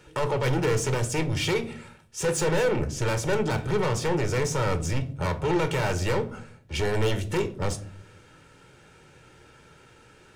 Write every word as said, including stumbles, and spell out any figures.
En compagnie de Sébastien Boucher. Cette semaine, c'est la semaine de la prévention des incendies. Alors pour l'occasion, j'ai un invité en